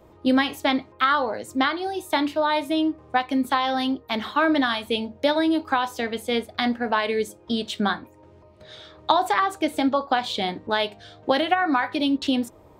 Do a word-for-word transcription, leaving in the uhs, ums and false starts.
You might spend hours manually centralizing, reconciling, and harmonizing billing across services and providers each month. All to ask a simple question like, what did our marketing team's